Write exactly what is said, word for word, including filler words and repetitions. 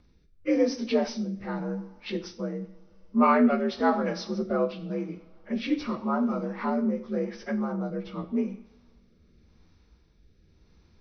It is the Jessamine pattern, she explained. My mother's governess was a Belgian lady, and she taught my mother how to make lace, and my mother taught me.